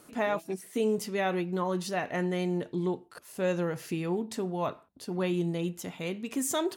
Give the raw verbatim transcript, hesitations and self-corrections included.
Powerful thing to be able to acknowledge that and then look further afield to what to where you need to head, because sometimes